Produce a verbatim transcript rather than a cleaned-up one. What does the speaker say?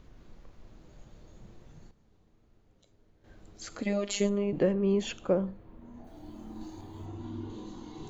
скрюченый домишко.